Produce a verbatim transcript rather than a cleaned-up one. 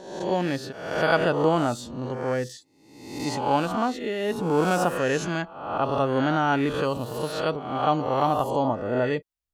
εικόνες, κάποια donuts, να το πω έτσι, τις εικόνες μας και έτσι μπορούμε να τις αφαιρέσουμε από τα δεδομένα λήψεώς μας. Αυτό φυσικά το κάνουν προγράμματα αυτόματα. Δηλαδή,